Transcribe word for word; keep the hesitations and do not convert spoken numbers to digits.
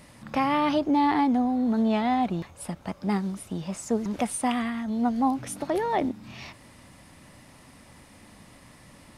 Kahit na anong mangyari, sapat nang si Jesus ang kasama mo. Gusto ko yun.